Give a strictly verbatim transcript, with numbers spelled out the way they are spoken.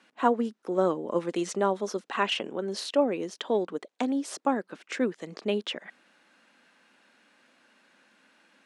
How we glow over these novels of passion when the story is told with any spark of truth and nature.